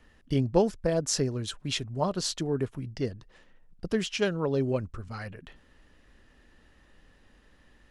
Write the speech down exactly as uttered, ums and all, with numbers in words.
Being both bad sailors, we should want a steward if we did, but there's generally one provided.